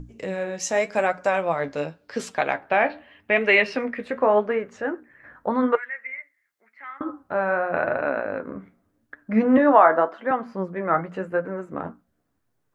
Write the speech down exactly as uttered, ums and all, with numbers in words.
e, şey karakter vardı. Kız karakter. Benim de yaşım küçük olduğu için onun böyle bir uçan e, günlüğü vardı. Hatırlıyor musunuz bilmiyorum. Hiç izlediniz mi?